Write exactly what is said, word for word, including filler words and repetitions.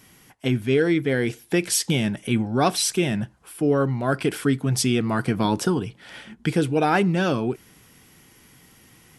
a very, very thick skin, a rough skin for market frequency and market volatility. Because what I know